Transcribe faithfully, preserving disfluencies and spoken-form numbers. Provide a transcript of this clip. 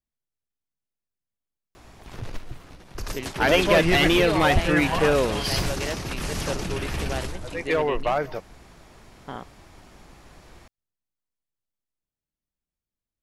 I didn't get any of my three kills. I think they all revived them.